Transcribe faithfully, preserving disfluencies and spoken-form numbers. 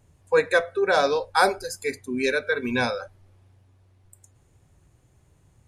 fue capturado antes que estuviera terminada.